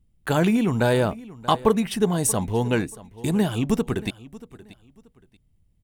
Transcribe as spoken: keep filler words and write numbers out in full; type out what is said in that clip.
കളിയിലുണ്ടായ അപ്രതീക്ഷിതമായ സംഭവങ്ങൾ എന്നെ അത്ഭുതപ്പെടുത്തി.